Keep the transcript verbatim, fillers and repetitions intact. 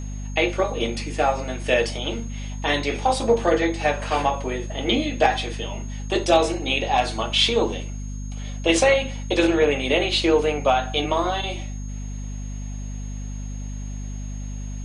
April in two thousand thirteen, and Impossible Project have come up with a new batch of film that doesn't need as much shielding. They say it doesn't really need any shielding, but in my